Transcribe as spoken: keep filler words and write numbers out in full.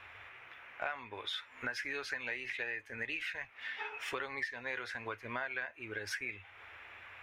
Ambos, nacidos en la isla de Tenerife, fueron misioneros en Guatemala y Brasil.